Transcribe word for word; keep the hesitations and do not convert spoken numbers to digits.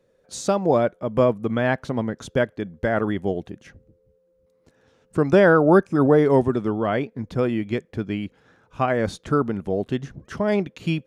somewhat above the maximum expected battery voltage. From there, work your way over to the right until you get to the highest turbine voltage, trying to keep